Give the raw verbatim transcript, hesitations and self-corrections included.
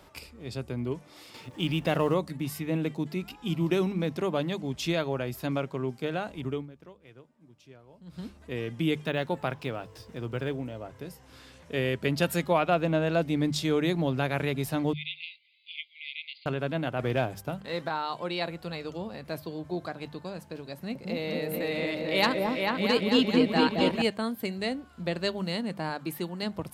esaten du, hiritar orok biziden lekutik hirureun metro baino gutxiagora izan beharko lukela, hirureun metro edo gutxiago, uh-huh. e, bi hektareako parke bat, edo berdegune bat, ez? E, pentsatzekoa da dena dela dimentsio horiek moldagarriak izango dira zaleraren arabera, ez da? E, ba, hori argitu nahi dugu, eta ez dugu guk argituko, ezperuk eznik. E, ea, ea, ea, herrietan zein den berdeguneen eta biziguneen